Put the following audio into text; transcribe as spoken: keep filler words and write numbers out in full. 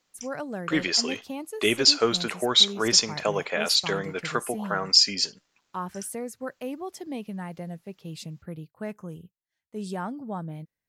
Previously, Davis hosted horse racing telecasts during the Triple Crown season. Officers were able to make an identification pretty quickly. The young woman